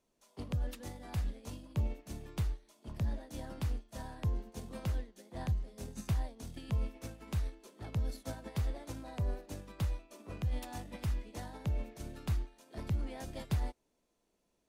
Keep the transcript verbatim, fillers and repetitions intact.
y volver a reír, y cada día un instante volver a pensar en ti, y en la voz suave del mar, y volver a respirar la lluvia que cae.